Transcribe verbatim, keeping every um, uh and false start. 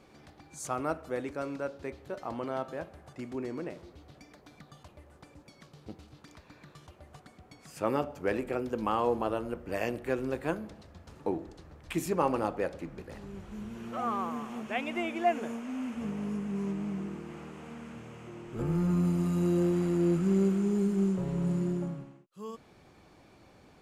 සනත් වැලිකන්දත් එක්ක අමනාපයක් තිබුණෙම නැහැ. සනත් වැලිකන්ද මාව මරන්න ප්ලෑන් කරනකන් ඔව් කිසිම අමනාපයක් තිබ්බේ නැහැ. ආ දැන් ඉතින් ඉගලන්න.